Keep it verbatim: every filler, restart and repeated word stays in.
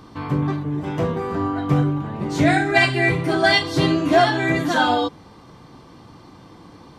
Your record collection covers all.